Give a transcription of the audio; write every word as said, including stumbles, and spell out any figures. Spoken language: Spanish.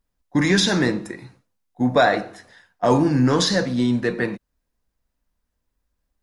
Curiosamente, Kuwait aún no se había independizado.